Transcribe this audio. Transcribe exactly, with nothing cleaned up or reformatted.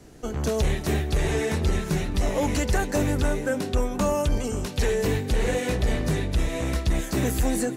Ukitaka nibebe mgongoni, nifunze